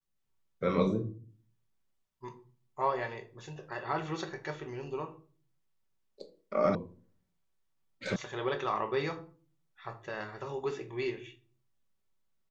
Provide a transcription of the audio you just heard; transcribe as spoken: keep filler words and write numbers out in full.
فاهم قصدي؟ م- اه يعني بس انت هل فلوسك هتكفي المليون دولار؟ آه، بس خلي بالك العربية هت... هتاخد جزء كبير.